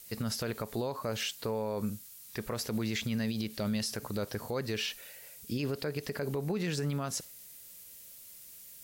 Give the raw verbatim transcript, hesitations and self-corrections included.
Это настолько плохо, что ты просто будешь ненавидеть то место, куда ты ходишь, и в итоге ты как бы будешь заниматься